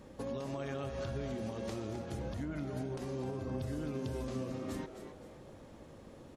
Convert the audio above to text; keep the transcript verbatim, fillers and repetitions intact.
Atlamaya kıymadı, gül vurur, gül vurur.